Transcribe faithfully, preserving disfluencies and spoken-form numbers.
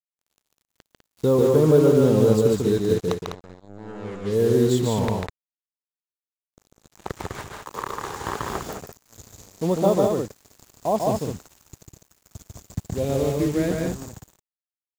So if anybody doesn't know, that's what it is. Very small. And we're covered. Awesome. You got another one, Brad?